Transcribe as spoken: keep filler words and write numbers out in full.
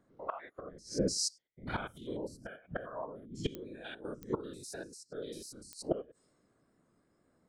Exist fuels that are into that or really sense spaces.